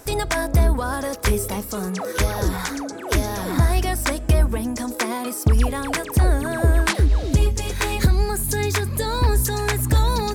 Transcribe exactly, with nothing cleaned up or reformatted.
Think about that water tastes like fun. Yeah, yeah. My girl sweet get rain confetti sweet on your tongue.